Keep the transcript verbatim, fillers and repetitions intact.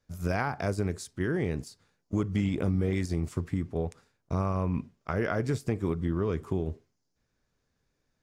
that as an experience would be amazing for people. Um, I, I just think it would be really cool.